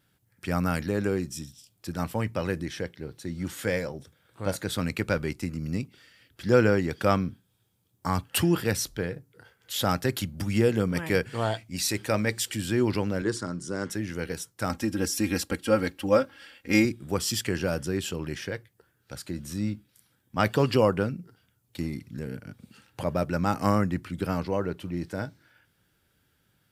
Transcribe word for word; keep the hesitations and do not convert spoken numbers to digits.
Puis en anglais, là, il dit, dans le fond, il parlait d'échec, là, tu sais, you failed, ouais. parce que son équipe avait été éliminée. Puis là, là, il y a comme, en tout respect, tu sentais qu'il bouillait, là, mais ouais. qu'il ouais. s'est comme excusé aux journalistes en disant, tu sais, je vais rester, tenter de rester respectueux avec toi, et voici ce que j'ai à dire sur l'échec. Parce qu'il dit, Michael Jordan, qui est le, probablement un des plus grands joueurs de tous les temps,